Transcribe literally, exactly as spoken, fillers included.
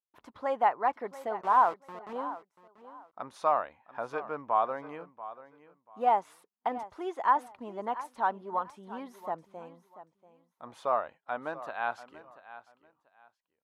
to play that record so loud, you? I'm sorry. Has it been bothering you? Yes, and please ask me the next time you want to use something. I'm sorry. I meant to ask you.